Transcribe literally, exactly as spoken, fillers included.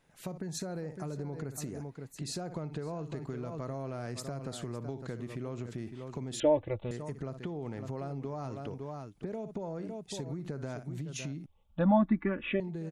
Fa pensare alla democrazia. Chissà quante volte quella parola è stata sulla bocca di filosofi come Socrate e Platone, volando alto, però poi, seguita da V C, demotica scende